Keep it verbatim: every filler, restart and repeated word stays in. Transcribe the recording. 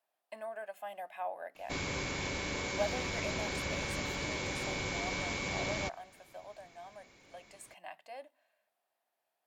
in order to find our power again. Whether you're in that space of feeling just like numb or hollow or unfulfilled or numb or like disconnected,